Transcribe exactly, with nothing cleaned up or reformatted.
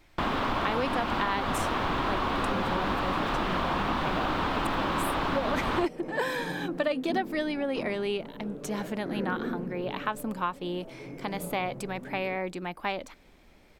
I wake up at like between four and four fifteen. I know, it's close. But I get up really, really early. I'm definitely not hungry. I have some coffee, kind of sit, do my prayer, do my quiet time.